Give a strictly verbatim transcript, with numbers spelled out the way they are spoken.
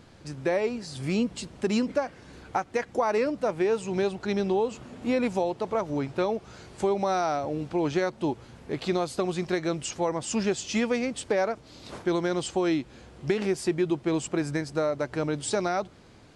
de dez, vinte, trinta, até quarenta vezes o mesmo criminoso e ele volta para a rua. Então, foi uma, um projeto que nós estamos entregando de forma sugestiva e a gente espera, pelo menos foi bem recebido pelos presidentes da, da Câmara e do Senado,